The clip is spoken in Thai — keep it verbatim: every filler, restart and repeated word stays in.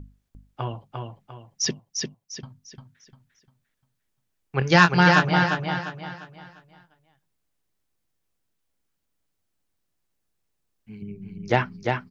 อ๋ออ๋ออ๋อสิบสิบสิบสิบสิบมันยากมากมากเนี่ยอืมยากยาก